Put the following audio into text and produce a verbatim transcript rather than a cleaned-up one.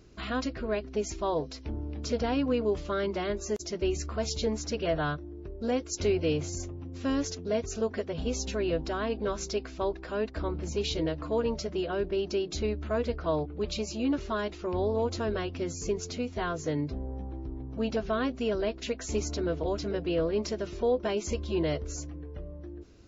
How to correct this fault? Today we will find answers to these questions together. Let's do this. First, let's look at the history of diagnostic fault code composition according to the O B D two protocol, which is unified for all automakers since two thousand. We divide the electric system of automobile into the four basic units: